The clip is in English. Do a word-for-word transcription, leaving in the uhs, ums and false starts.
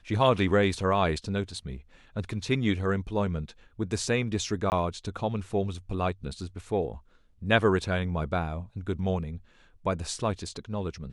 She hardly raised her eyes to notice me, and continued her employment with the same disregard to common forms of politeness as before, never returning my bow and good morning by the slightest acknowledgment.